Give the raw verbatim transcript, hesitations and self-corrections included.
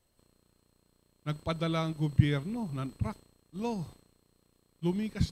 Nagpadala ang gobyerno ng truck law. Lumikas